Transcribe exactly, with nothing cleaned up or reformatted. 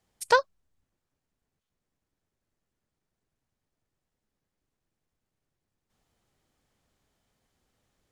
¿Listo?